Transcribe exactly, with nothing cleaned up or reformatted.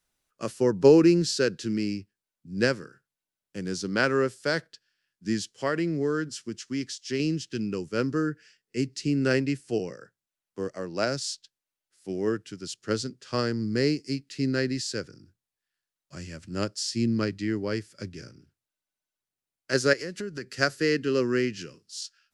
A foreboding said to me, "Never." And as a matter of fact, these parting words, which we exchanged in November eighteen ninety-four, were our last, for to this present time, May eighteen ninety-seven, I have not seen my dear wife again. As I entered the Café de la Régence,